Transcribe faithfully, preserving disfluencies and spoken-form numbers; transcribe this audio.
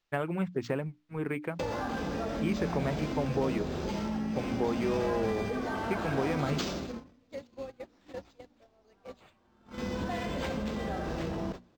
algo muy especial, es muy rica y se come aquí con bollo, con bollo, sí, con bollo de maíz.